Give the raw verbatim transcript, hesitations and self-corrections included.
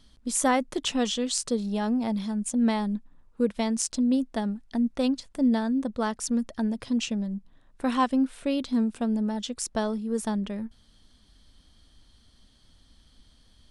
Beside the treasure stood a young and handsome man, who advanced to meet them, and thanked the nun, the blacksmith, and the countryman for having freed him from the magic spell he was under.